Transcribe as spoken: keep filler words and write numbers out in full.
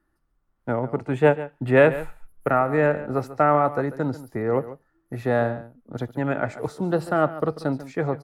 Jo, protože Jeff právě zastává tady ten styl, že řekněme až osmdesát procent všeho,